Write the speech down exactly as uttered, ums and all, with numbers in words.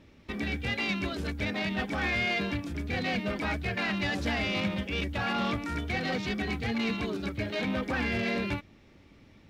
Kele musu kele no kwae, kele no kwa kele no chae, ikao, kele shimili kele musu kele no kwae.